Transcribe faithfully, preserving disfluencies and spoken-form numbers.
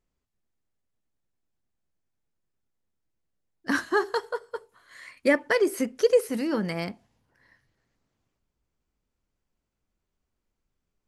やっぱりすっきりするよね。